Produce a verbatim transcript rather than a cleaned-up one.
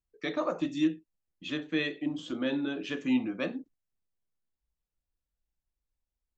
Quelqu'un va te dire, j'ai fait une semaine, j'ai fait une neuvaine.